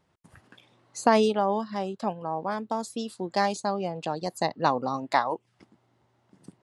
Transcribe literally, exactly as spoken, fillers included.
細佬喺銅鑼灣波斯富街收養左一隻流浪狗